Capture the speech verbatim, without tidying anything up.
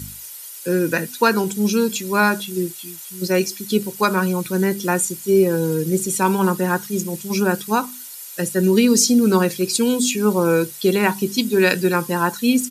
Euh, bah, toi, dans ton jeu, tu vois, tu, tu, tu nous as expliqué pourquoi Marie-Antoinette, là, c'était euh, nécessairement l'impératrice dans ton jeu à toi. Bah, ça nourrit aussi, nous, nos réflexions sur euh, quel est l'archétype de, la, de l'impératrice,